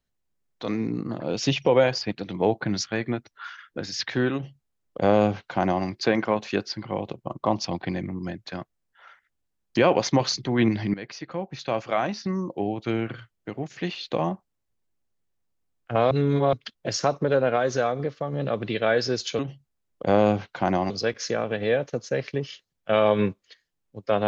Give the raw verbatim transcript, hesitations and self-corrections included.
dann äh, sichtbar wäre, es hinter den Wolken, es regnet, es ist kühl, äh, keine Ahnung, zehn Grad, vierzehn Grad, aber ein ganz angenehmer Moment, ja. Ja, was machst du in, in Mexiko? Bist du auf Reisen oder beruflich da? Ähm, Es hat mit einer Reise angefangen, aber die Reise ist schon Äh, keine Ahnung. sechs Jahre her tatsächlich. Ähm, und dann